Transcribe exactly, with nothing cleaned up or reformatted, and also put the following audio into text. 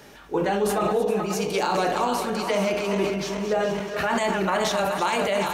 Und dann muss man gucken, wie sieht die Arbeit aus von Dieter Hecking mit den Spielern, kann er die Mannschaft weiterentwickeln?